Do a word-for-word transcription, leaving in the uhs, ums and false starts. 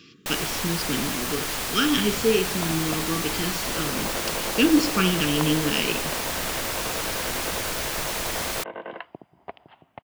but it's most memorable. Why I say it's memorable because um, you know this fine dining, right?